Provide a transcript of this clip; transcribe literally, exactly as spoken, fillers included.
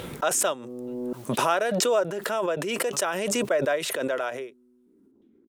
असम भारत जो अध खां वधीक चांहि जी पैदाइश कंदड़ आहे।